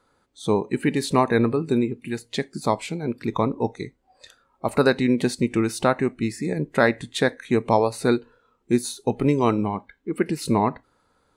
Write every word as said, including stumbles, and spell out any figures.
So if it is not enabled, then you have to just check this option and click on OK. After that, you just need to restart your P C and try to check your PowerShell is opening or not. If it is not,